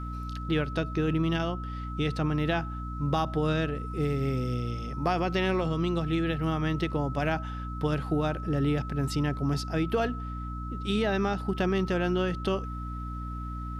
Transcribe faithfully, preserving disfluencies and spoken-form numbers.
Libertad quedó eliminado y de esta manera va a poder eh, va, va a tener los domingos libres nuevamente como para poder jugar la Liga Esperanzina como es habitual. Y además, justamente hablando de esto,